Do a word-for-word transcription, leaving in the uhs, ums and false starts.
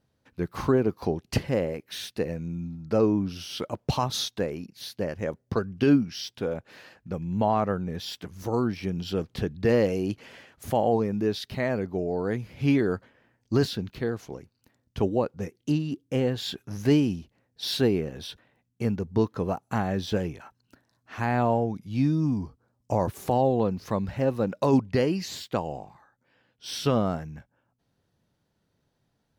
the critical text and those apostates that have produced uh, the modernist versions of today fall in this category. Here, listen carefully to what the E S V says in the book of Isaiah. How you are fallen from heaven, O day star, son